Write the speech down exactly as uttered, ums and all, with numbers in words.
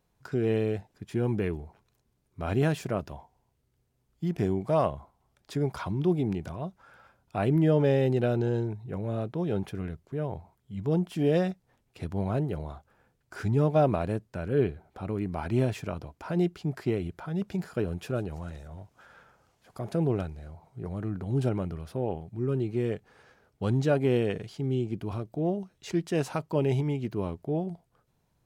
그의 그 주연 배우 마리아 슈라더, 이 배우가 지금 감독입니다. I'm Your Man이라는 영화도 연출을 했고요. 이번 주에 개봉한 영화 그녀가 말했다를 바로 이 마리아 슈라더, 파니 핑크의 이 파니 핑크가 연출한 영화예요. 저 깜짝 놀랐네요. 영화를 너무 잘 만들어서, 물론 이게 원작의 힘이기도 하고 실제 사건의 힘이기도 하고